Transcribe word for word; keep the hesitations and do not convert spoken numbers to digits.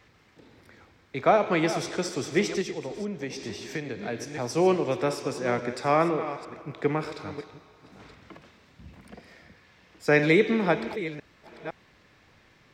Egal, ob man Jesus Christus wichtig oder unwichtig findet als Person oder das, was er getan und gemacht hat. Sein Leben hat